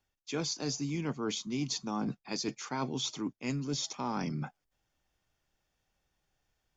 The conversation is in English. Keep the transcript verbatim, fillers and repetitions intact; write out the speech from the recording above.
just as the universe needs none as it travels through endless time.